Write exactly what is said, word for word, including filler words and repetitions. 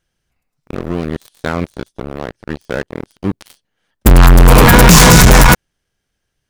It'll ruin your sound system in like three seconds. Oops.